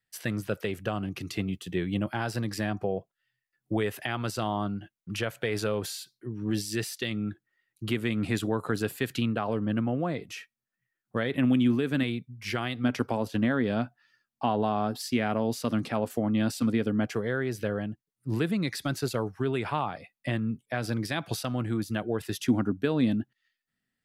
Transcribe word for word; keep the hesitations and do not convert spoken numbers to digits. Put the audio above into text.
things that they've done and continue to do. You know, as an example, with Amazon, Jeff Bezos resisting giving his workers a fifteen dollars minimum wage, right? And when you live in a giant metropolitan area, a la Seattle, Southern California, some of the other metro areas they're in, living expenses are really high. And as an example, someone whose net worth is two hundred billion dollars,